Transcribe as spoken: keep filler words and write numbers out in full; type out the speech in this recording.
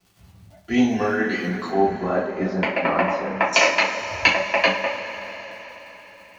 Being murdered in cold blood isn't nonsense.